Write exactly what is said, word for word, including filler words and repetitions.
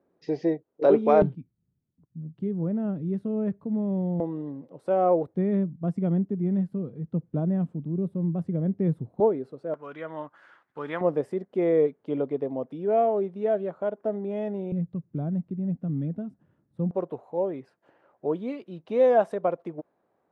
Sí, sí, tal Oye, cual. Qué, qué buena. Y eso es como, mm, o sea, ustedes básicamente tienen esto, estos planes a futuro, son básicamente de sus hobbies. O sea, podríamos, podríamos decir que, que lo que te motiva hoy día a viajar también y estos planes que tienes, estas metas, son por tus hobbies. Oye, ¿y qué hace particular?